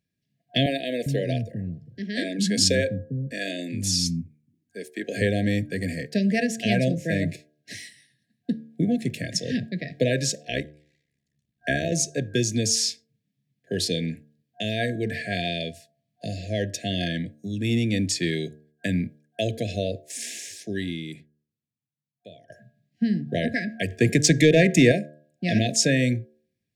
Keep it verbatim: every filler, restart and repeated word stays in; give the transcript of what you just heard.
I'm gonna, I'm gonna throw it out there, mm-hmm. and I'm just gonna say it. And if people hate on me, they can hate. Don't get us canceled. I don't think we won't get canceled. Okay. But I just, I, as a business person, I would have a hard time leaning into an alcohol-free bar. Hmm. Right. Okay. I think it's a good idea. Yeah. I'm not saying